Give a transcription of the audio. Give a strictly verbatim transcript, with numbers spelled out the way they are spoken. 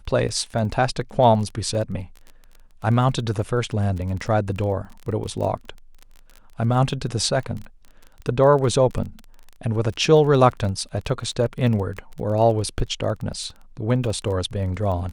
place, fantastic qualms beset me. I mounted to the first landing and tried the door, but it was locked. I mounted to the second. The door was open, and with a chill reluctance I took a step inward, where all was pitch darkness, the window stores being drawn.